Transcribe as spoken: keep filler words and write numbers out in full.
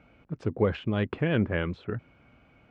That's a question I can't answer.